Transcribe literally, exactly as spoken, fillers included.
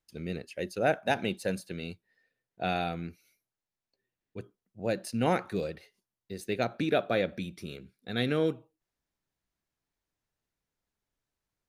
the minutes, right? So that that made sense to me. Um, what what's not good is they got beat up by a B team, and I know